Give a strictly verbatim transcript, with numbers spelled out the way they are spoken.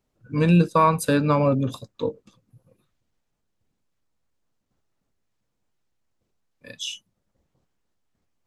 مين اللي طعن سيدنا عمر بن الخطاب؟ ماشي.